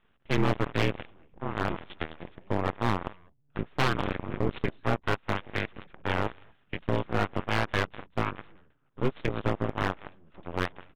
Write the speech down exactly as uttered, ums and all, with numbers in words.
came over baby, around stations four o'clock, and finally, when Lucy spoke her frustrations to Bill, he told her of the bad habits of Thomas. Lucy was overwhelmed and delighted.